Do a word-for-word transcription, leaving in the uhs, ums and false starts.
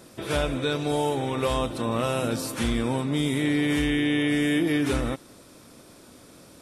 خد مولا تو هستی امیدم.